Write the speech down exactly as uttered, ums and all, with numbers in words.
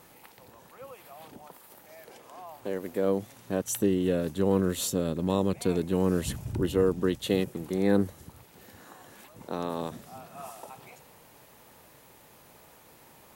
There we go. That's the uh, joiners, uh, the mama to the joiners reserve breed champion again. Uh,